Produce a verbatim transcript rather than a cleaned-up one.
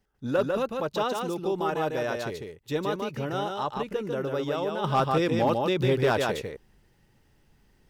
લગભગ પચાસ લોકો માર્યા ગયા છે, જેમાંથી ઘણા આફ્રિકન લડવૈયાઓના હાથે મોતને ભેટ્યા છે.